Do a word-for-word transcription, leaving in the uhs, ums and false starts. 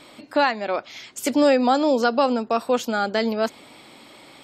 камеру. Степной манул забавно похож на дальневосточный.